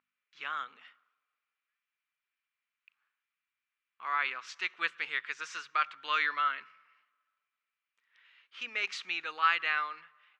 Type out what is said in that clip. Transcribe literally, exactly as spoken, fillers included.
young. All right, y'all, stick with me here because this is about to blow your mind. He makes me to lie down